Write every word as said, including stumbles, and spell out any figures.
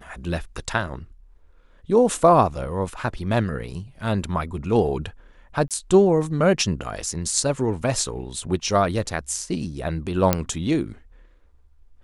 had left the town. Your father of happy memory, and my good lord, had store of merchandise in several vessels which are yet at sea and belong to you.